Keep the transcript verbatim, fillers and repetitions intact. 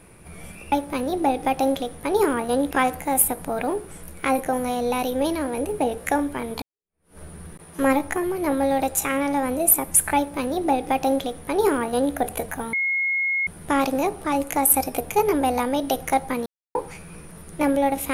Subscribe பண்ணி bell button click பண்ணி online podcast போகிறோம். அதுக்கு உங்கள் எல்லாரையுமே நான் வந்து வெல்கம் பண்ணுறேன். மறக்காமல் நம்மளோட சேனலை வந்து சப்ஸ்கிரைப் பண்ணி பெல் பட்டன் கிளிக் பண்ணி ஆன்லைன் கொடுத்துக்கோங்க. பாருங்கள், பால் காசுறதுக்கு நம்ம எல்லாமே டெக்கர் பண்ணிடுவோம். நம்மளோட